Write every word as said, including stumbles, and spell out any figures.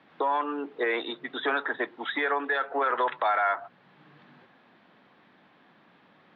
son eh, instituciones que se pusieron de acuerdo para